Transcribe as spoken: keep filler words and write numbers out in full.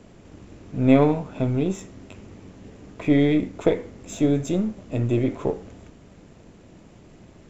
Neil Humphreys Kwek Siew Jin and David Kwo